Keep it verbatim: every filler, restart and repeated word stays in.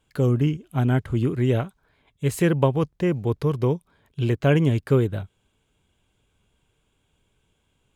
ᱠᱟᱹᱣᱰᱤ ᱟᱱᱟᱴ ᱦᱩᱭᱩᱜ ᱨᱮᱭᱟᱜ ᱮᱥᱮᱨ ᱵᱟᱵᱚᱫᱛᱮ ᱵᱚᱛᱚᱨ ᱫᱚ ᱞᱮᱛᱟᱲᱤᱧ ᱟᱹᱭᱠᱟᱹᱣ ᱮᱫᱟ ᱾